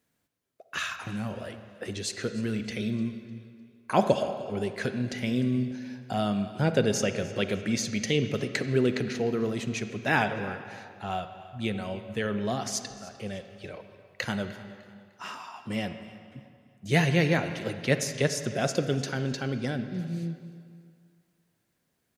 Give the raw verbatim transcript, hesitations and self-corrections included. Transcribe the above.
I don't know, like they just couldn't really tame alcohol, or they couldn't tame, um, not that it's like a like a beast to be tamed, but they couldn't really control their relationship with that, or, uh, you know, their lust in it, you know, kind of, oh, man, yeah, yeah, yeah, like gets gets the best of them time and time again. Mm-hmm.